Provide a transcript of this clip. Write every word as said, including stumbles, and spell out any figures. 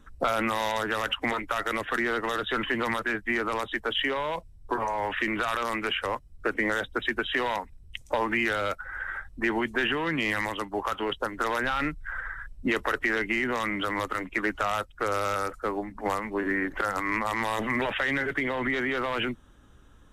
Eh, no, ja vaig comentar que no faria declaracions fins al mateix dia de la citació, però fins ara, doncs, això, que tinc aquesta citació el dia divuit de juny i amb els advocats ho estem treballant, i a partir d'aquí, doncs, amb la tranquil·litat que, que bueno, vull dir, amb, amb la feina que tinc el dia a dia de l'Ajuntament,